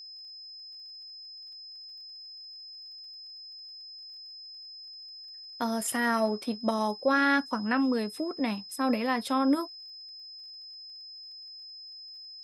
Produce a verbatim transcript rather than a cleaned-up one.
Ờ, xào thịt bò qua khoảng năm mười phút này, sau đấy là cho nước.